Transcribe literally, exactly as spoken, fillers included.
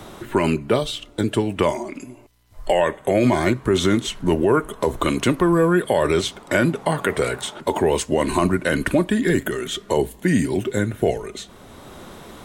From Dusk Until Dawn. Art Oh My presents the work of contemporary artists and architects across one hundred twenty acres of field and forest.